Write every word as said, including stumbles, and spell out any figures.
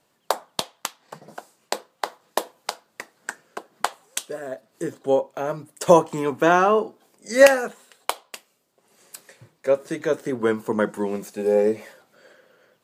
That is what I'm talking about. Yes! Gutsy, gutsy win for my Bruins today.